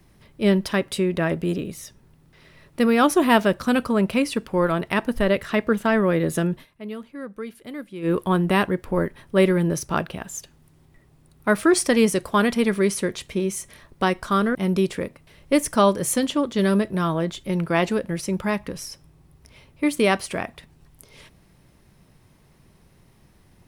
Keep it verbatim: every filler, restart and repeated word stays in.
in type two diabetes. Then we also have a clinical and case report on apathetic hyperthyroidism, and you'll hear a brief interview on that report later in this podcast. Our first study is a quantitative research piece by Connor and Dietrich. It's called Essential Genomic Knowledge in Graduate Nursing Practice. Here's the abstract.